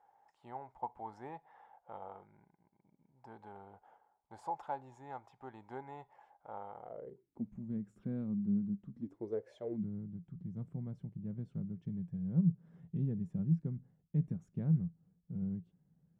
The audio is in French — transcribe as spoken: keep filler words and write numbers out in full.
qui ont proposé euh, de, de, de centraliser un petit peu les données euh, qu'on pouvait extraire de, de toutes les transactions, de, de toutes les informations qu'il y avait sur la blockchain Ethereum. Et il y a des services comme Etherscan, euh,